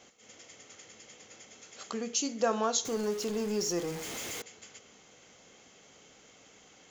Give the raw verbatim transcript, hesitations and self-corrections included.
включить домашний на телевизоре